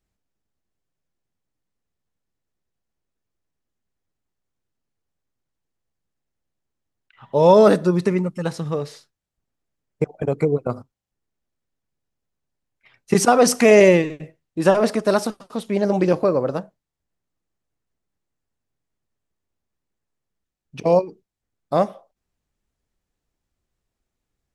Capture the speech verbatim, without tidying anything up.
Oh, estuviste viéndote los ojos. Qué bueno, qué bueno. Si sabes que, si sabes que te las ojos viene de un videojuego, ¿verdad? Yo, ¿ah?